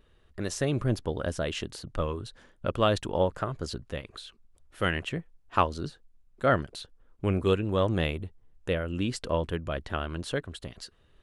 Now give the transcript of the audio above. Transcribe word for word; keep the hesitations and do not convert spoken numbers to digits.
And the same principle, as I should suppose, applies to all composite things. Furniture, houses, garments. When good and well made, they are least altered by time and circumstances.